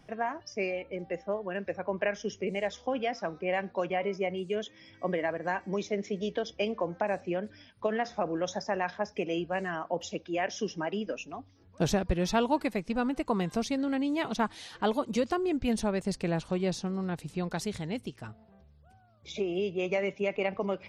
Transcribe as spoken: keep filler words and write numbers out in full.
se empezó, bueno, empezó a comprar sus primeras joyas, aunque eran collares y anillos, hombre, la verdad, muy sencillitos en comparación con las fabulosas alhajas que le iban a obsequiar sus maridos, ¿no? O sea, pero es algo que efectivamente comenzó siendo una niña, o sea, algo. Yo también pienso a veces que las joyas son una afición casi genética. Sí, y ella decía que eran como